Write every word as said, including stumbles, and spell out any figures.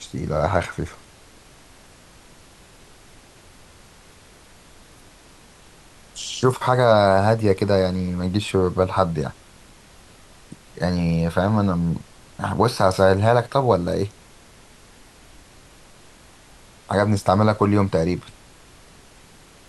مش تقيلة، حاجة خفيفة. شوف حاجة هادية كده يعني، ما يجيش في بال حد يعني. يعني فاهم انا م- بص هسهلها لك، طب ولا ايه؟ حاجة بنستعملها كل يوم تقريبا.